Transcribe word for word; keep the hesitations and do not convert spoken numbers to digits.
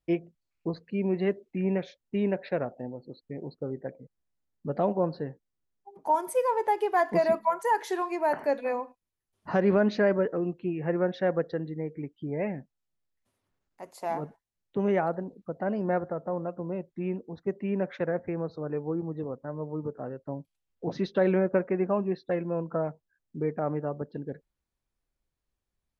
एक उसकी मुझे तीन अक्ष, तीन अक्षर आते हैं बस उसके, उस कविता के। बताऊं कौन से? कौन सी कविता की बात कर रहे हो, उसी कौन से अक्षरों की बात कर रहे हो? हरिवंश राय ब- उनकी हरिवंश राय बच्चन जी ने एक लिखी है। अच्छा। बत- तुम्हें याद नहीं- पता नहीं, मैं बताता हूँ ना तुम्हें। तीन उसके तीन अक्षर है फेमस वाले, वही मुझे पता है, मैं वही बता देता हूँ। उसी स्टाइल में करके दिखाऊं जिस स्टाइल में उनका बेटा अमिताभ बच्चन कर।